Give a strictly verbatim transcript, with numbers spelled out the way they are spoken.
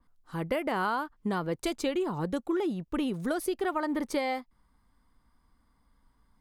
அடடா, நான் வெச்ச செடி அதுக்குள்ள இப்படி இவ்ளோ சீக்கிரம் வளர்ந்துருச்சே.